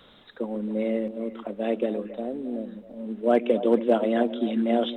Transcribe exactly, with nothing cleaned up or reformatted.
ce qu'on met notre vague à l'automne. On voit qu'il y a d'autres variants qui émergent